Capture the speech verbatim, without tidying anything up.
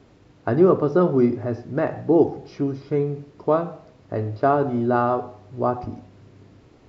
I knew a person who has met both Choo Keng Kwang and Jah Lelawati